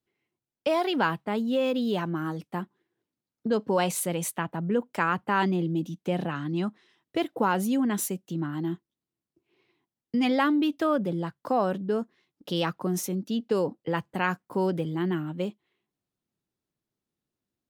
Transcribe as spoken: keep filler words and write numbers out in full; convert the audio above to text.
È arrivata ieri a Malta, dopo essere stata bloccata nel Mediterraneo per quasi una settimana. Nell'ambito dell'accordo che ha consentito l'attracco della nave,